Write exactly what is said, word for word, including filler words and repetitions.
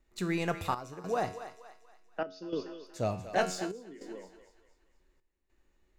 in a positive way. Absolutely. So that's absolutely it will.